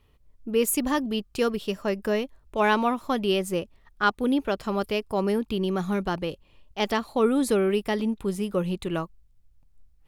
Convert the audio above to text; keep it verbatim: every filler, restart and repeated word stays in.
বেছিভাগ বিত্তীয় বিশেষজ্ঞই পৰামৰ্শ দিয়ে যে আপুনি প্ৰথমতে কমেও তিনি মাহৰ বাবে এটা সৰু জৰুৰীকালীন পুঁজি গঢ়ি তোলক।